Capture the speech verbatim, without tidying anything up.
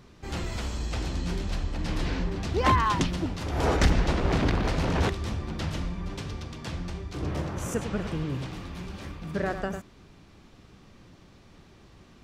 Sepertinya Brata